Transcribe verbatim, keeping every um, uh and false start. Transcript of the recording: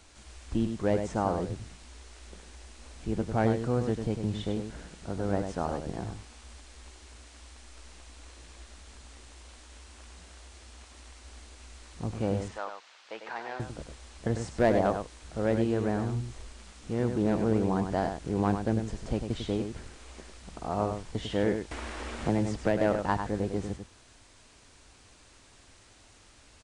deep red solid. See, the particles are taking shape of the red solid now. Okay, so they kind of are spread out already around here. We don't really want that. We want them to take the shape of the shirt and then spread out after they disappear.